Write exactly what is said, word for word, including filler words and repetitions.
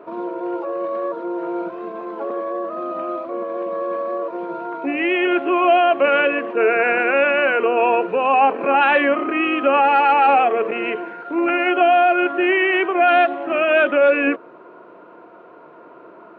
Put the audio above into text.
Il tuo bel cielo vorrà irridarti le dolci brezze del